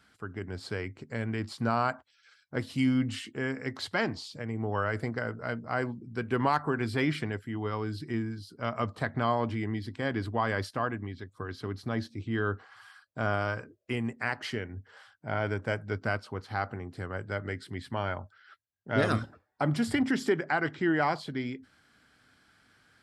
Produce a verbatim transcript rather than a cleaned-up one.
for goodness sake. And it's not a huge uh, expense anymore. I think I, I, I, the democratization, if you will, is is uh, of technology and music ed is why I started Music First. So it's nice to hear uh, in action uh, that that that that's what's happening, Tim. I, that makes me smile. Um, yeah. I'm just interested, out of curiosity,